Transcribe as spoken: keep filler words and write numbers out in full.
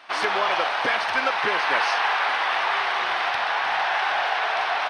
One of the best in the business.